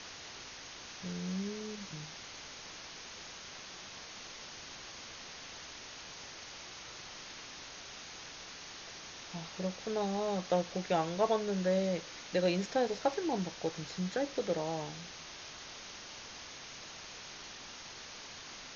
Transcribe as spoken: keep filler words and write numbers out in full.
음. 아, 그렇구나. 나 거기 안 가봤는데 내가 인스타에서 사진만 봤거든. 진짜 예쁘더라.